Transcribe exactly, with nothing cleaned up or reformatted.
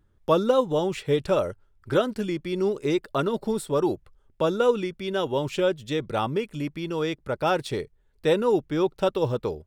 પલ્લવ વંશ હેઠળ, ગ્રંથ લિપિનું એક અનોખું સ્વરૂપ, પલ્લવ લિપિના વંશજ જે બ્રાહ્મિક લિપિનો એક પ્રકાર છે, તેનો ઉપયોગ થતો હતો.